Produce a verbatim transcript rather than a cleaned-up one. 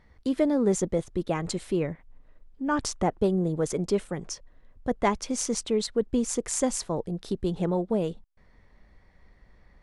Even Elizabeth began to fear. Not that Bingley was indifferent, but that his sisters would be successful in keeping him away.